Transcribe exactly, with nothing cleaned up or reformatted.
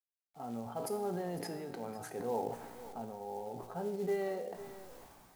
あの発音は全然通じると思いますけど、あの漢字で